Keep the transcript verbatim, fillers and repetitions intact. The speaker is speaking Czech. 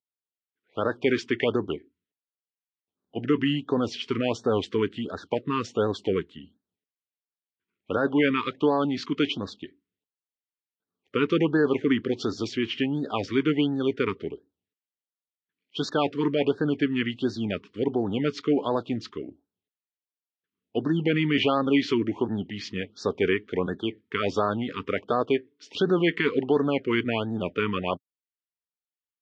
Charakteristika doby. Období konec čtrnáctého století až patnáctého století. Reaguje na aktuální skutečnosti. V této době vrcholí proces zesvědčení a zlidovění literatury. Česká tvorba definitivně vítězí nad tvorbou německou a latinskou. Oblíbenými žánry jsou duchovní písně, satiry, kroniky, kázání a traktáty, středověké odborné pojednání na téma náboženství.